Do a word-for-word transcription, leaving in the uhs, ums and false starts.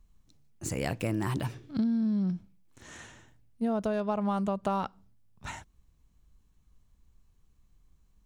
sen jälkeen nähdä. Mm. Joo, toi on varmaan tota...